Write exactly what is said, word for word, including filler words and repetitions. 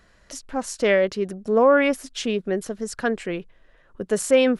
to posterity the glorious achievements of his country with the same